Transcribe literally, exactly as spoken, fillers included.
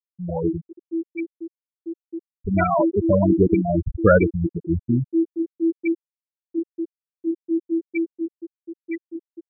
Now, if I want to get a nice spread of information,